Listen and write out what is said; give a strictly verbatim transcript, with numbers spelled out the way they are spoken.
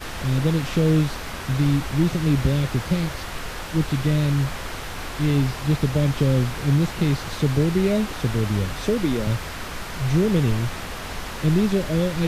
Uh, then it shows the recently blacked tanks, which again is just a bunch of, in this case, Suburbia, Suburbia, Serbia, Germany, and these are all